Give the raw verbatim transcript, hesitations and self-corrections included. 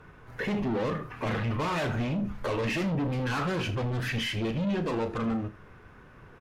Hitler arribà a dir que la gent dominada es beneficiaria de l'aprenentatge.